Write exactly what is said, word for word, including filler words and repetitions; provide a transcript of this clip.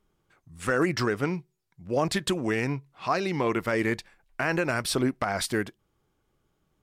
Very driven, wanted to win, highly motivated, and an absolute bastard.